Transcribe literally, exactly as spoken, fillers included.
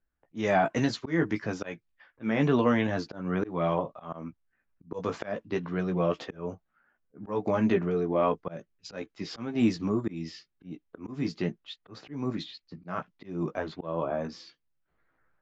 Yeah, and it's weird because like The Mandalorian has done really well. Um, Boba Fett did really well too. Rogue One did really well, but it's like these- some of these movies, the, the movies did those three movies just did not do as well as